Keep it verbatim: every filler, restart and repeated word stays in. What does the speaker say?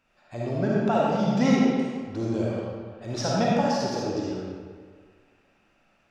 Elles n'ont même pas l'idée d'honneur. Elles ne savent même pas ce que ça veut dire.